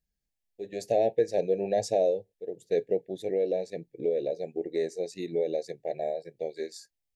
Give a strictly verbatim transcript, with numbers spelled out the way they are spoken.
Pues yo estaba pensando en un asado, pero usted propuso lo de las, em- lo de las hamburguesas y lo de las empanadas, entonces